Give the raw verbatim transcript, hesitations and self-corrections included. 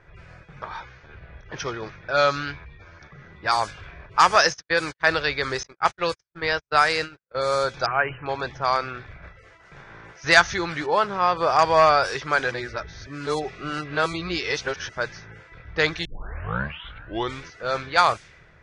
Ach, Entschuldigung. Ähm, ja, aber es werden keine regelmäßigen Uploads mehr sein, äh, da ich momentan sehr viel um die Ohren habe, aber ich meine, wie gesagt, no, na, Mini, echt, halt, denke ich. Und, ähm, ja.